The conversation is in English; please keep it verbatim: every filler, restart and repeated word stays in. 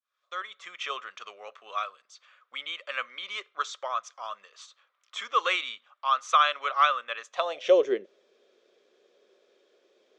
thirty-two children to the Whirlpool Islands. We need an immediate response on this. To the lady on Cyanwood Island that is telling children